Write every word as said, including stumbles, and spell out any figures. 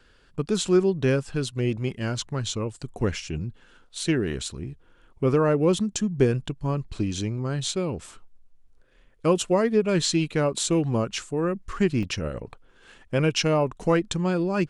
But this little death has made me ask myself the question, seriously, whether I wasn't too bent upon pleasing myself. Else why did I seek out so much for a pretty child, and a child quite to my liking?